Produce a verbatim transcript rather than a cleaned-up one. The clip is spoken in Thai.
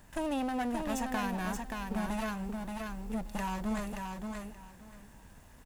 พรุ่งนี้มันวันหยุดราชการนะดูได้ยังดูได้ยังหยุดยาวด้วยยาวด้วย